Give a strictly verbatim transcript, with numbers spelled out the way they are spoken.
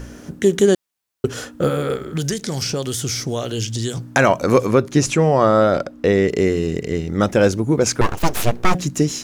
Quel, quel est euh, le déclencheur de ce choix, allais-je dire? Alors, v- votre question euh, est, est, est, m'intéresse beaucoup parce que en fait, je n'ai pas quitté